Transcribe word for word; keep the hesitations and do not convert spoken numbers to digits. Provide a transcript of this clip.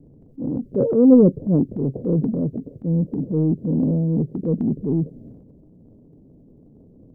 The early attempt to record the best experiences where we came along with the W P